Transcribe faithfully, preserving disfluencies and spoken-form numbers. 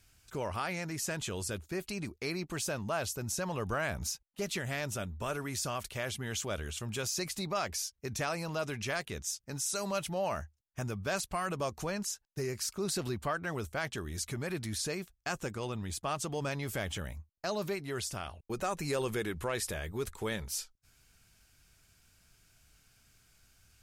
Score high-end essentials at fifty to eighty percent less than similar brands. Get your hands on buttery soft cashmere sweaters from just sixty bucks, Italian leather jackets, and so much more. And the best part about Quince, they exclusively partner with factories committed to safe, ethical, and responsible manufacturing. Elevate your style without the elevated price tag with Quince.